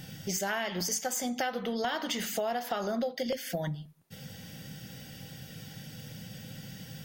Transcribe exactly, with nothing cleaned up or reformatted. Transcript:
Grisalhos está sentado do lado de fora falando ao telefone.